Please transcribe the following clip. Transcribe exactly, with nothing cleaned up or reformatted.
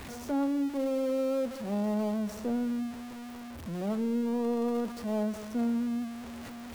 Sambuddhassa, Namo Tassa.